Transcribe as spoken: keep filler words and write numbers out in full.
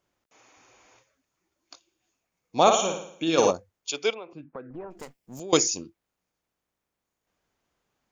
Маша пела четырнадцать поделков восемь.